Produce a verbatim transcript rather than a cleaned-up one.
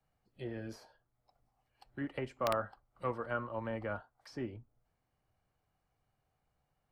is root h bar over m omega c.